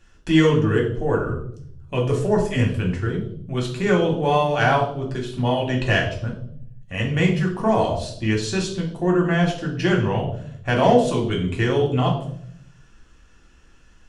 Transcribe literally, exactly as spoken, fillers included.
Theodoric Porter, of the fourth Infantry, was killed while out with a small detachment, and Major Cross, the Assistant Quartermaster General, had also been killed not